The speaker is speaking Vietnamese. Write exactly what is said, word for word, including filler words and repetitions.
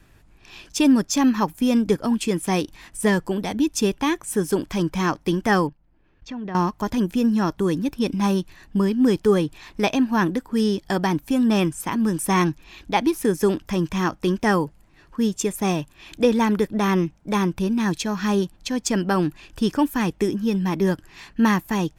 Trên một trăm học viên được ông truyền dạy giờ cũng đã biết chế tác, sử dụng thành thạo tính tàu. Trong đó có thành viên nhỏ tuổi nhất hiện nay, mới mười tuổi, là em Hoàng Đức Huy ở bản Phiêng Nèn, xã Mường Giàng, đã biết sử dụng thành thạo tính tàu. Huy chia sẻ, để làm được đàn, đàn thế nào cho hay, cho trầm bổng thì không phải tự nhiên mà được, mà phải